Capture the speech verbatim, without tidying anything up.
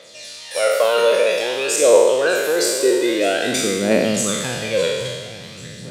We're finally gonna do this. Yo, when I first did the uh, intro, right, I was like, kind of thinking like,